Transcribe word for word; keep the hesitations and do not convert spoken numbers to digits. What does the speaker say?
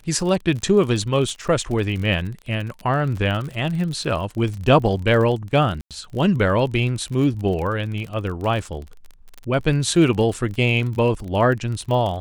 He selected two of his most trustworthy men and armed them and himself with double-barreled guns, one barrel being smooth-bore and the other rifled, weapons suitable for game both large and small.